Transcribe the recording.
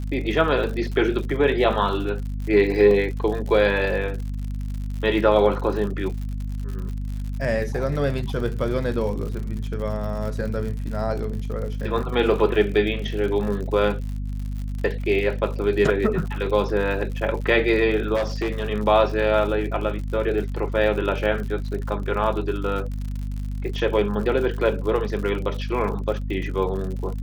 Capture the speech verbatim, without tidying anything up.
Sì, diciamo è dispiaciuto più per Yamal, che, che comunque meritava qualcosa in più. Mm. Eh, secondo me vinceva il pallone d'oro, se vinceva, se andava in finale o vinceva la Champions. Secondo me lo potrebbe vincere comunque, perché ha fatto vedere che delle cose, cioè ok che lo assegnano in base alla, alla vittoria del trofeo, della Champions, del campionato, del, che c'è poi il mondiale per club, però mi sembra che il Barcellona non partecipa comunque.